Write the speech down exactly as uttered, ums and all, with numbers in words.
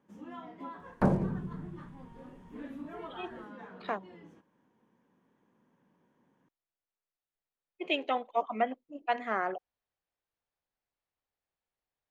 ค่ะที่จริงตรงตัวค่ะมันมีปัญหา